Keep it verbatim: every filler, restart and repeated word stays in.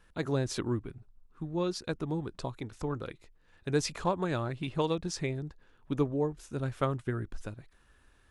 I glanced at Reuben, who was at the moment talking to Thorndyke, and as he caught my eye, he held out his hand with a warmth that I found very pathetic.